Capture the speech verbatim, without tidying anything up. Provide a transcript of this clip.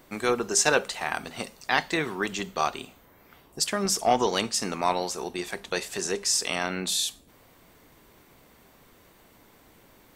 and go to the Setup tab and hit Active Rigid Body. This turns all the links into models that will be affected by physics and